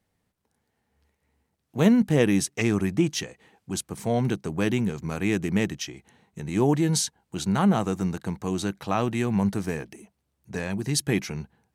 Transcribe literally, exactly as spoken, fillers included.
When Peri's Euridice was performed at the wedding of Maria de' Medici, in the audience was none other than the composer Claudio Monteverdi, there with his patron,